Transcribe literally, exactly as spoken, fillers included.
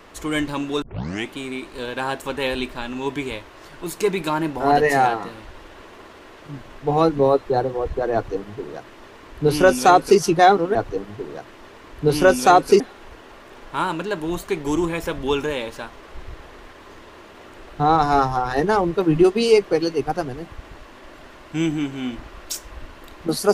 Student हम बोलते हैं कि राहत फतेह अली खान, वो भी है, उसके भी गाने बहुत अच्छे आते हैं, बहुत बहुत प्यारे बहुत प्यारे आते हैं उनके यार। नुसरत साहब से सिखाया उन्होंने, आते हैं उनके यार नुसरत साहब से। हाँ मतलब वो उसके गुरु है, सब बोल रहे हैं ऐसा। हाँ हाँ हाँ है ना, उनका वीडियो भी एक पहले देखा था मैंने। हम्म हम्म हम्म नुसरत